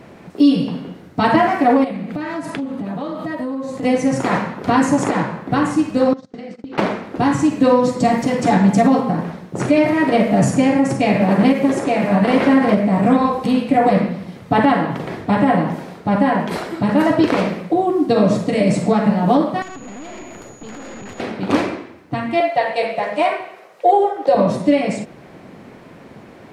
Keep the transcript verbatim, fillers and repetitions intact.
I patada creuem, pas, punta, volta, dos, tres, escap, pas, escap, bàsic, dos, tres, picot, bàsic, dos, xa, xa, xa, mitja volta, esquerra, dreta, esquerra, esquerra, dreta, esquerra, dreta, dreta, roc i creuem, patada, patada, patada, patada, piquet, un, dos, tres, quatre, la volta, tanquem, tanquem, tanquem, un, dos, tres,